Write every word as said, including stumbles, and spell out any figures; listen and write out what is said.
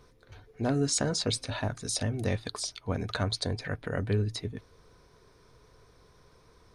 Note the sensors to have the same defects when it comes to interoperability with